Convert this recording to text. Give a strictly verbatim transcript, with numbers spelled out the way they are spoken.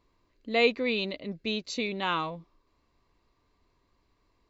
Lay green and be two now.